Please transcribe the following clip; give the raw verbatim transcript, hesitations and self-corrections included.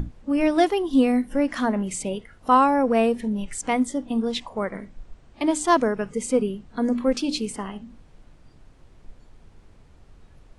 We are living here, for economy's sake, far away from the expensive English Quarter, in a suburb of the city on the Portici side.